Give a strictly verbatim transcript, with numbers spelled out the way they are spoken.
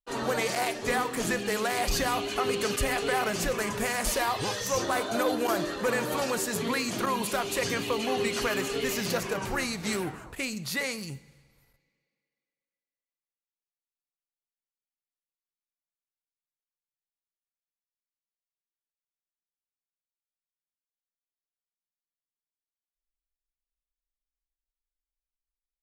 when they act out, cause if they lash out, I make them tap out until they pass out. Flow like no one, but influences bleed through. Stop checking for movie credits, this is just a preview. P G.